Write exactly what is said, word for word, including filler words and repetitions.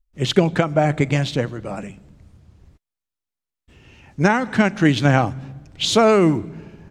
It's going to come back against everybody. And our country's now so